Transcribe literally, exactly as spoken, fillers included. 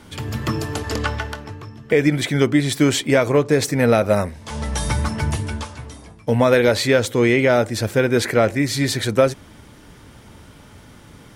Έτοιμοι τις κινητοποίησεις τους οι αγρότες στην Ελλάδα. Ομάδα εργασίας στο ΟΗΕ για τις αυθαίρετες κρατήσεις εξετάζει